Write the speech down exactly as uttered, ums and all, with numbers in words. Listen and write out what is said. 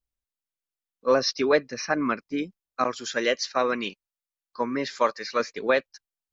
L'estiuet de Sant Martí, als ocellets fa venir; com més fort és l'estiuet,